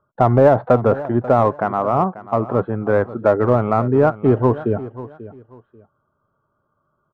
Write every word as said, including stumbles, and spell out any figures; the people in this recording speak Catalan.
També ha estat descrita al Canadà, altres indrets de Groenlàndia i Rússia.